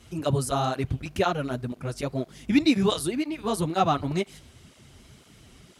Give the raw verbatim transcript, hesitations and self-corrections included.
ingabo za Republika Iharanira Demokarasi ya Kongo. Ibi ni ibibazo ibi ni ibibazo mw'abantu mwe